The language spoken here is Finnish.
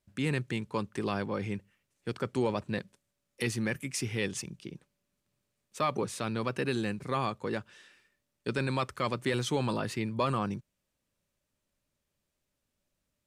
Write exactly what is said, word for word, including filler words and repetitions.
pienempiin konttilaivoihin, jotka tuovat ne esimerkiksi Helsinkiin. Saapuessaan ne ovat edelleen raakoja, joten ne matkaavat vielä suomalaisiin banaanin